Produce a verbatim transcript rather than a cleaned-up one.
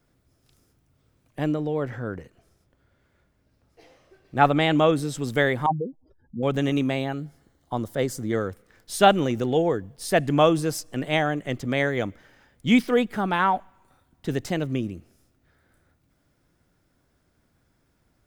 And the Lord heard it. Now the man Moses was very humble, more than any man on the face of the earth. Suddenly the Lord said to Moses and Aaron and to Miriam, "You three come out to the tent of meeting."